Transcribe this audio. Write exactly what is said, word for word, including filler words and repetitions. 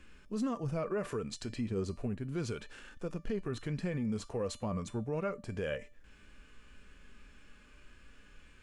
was not without reference to Tito's appointed visit that the papers containing this correspondence were brought out today.